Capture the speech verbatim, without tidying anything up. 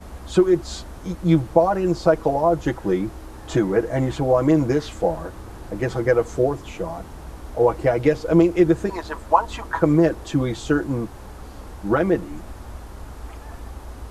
So it's, you've bought in psychologically to it, and you say, well, I'm in this far, I guess I'll get a fourth shot. Oh, okay, I guess, I mean, the thing is, if once you commit to a certain remedy,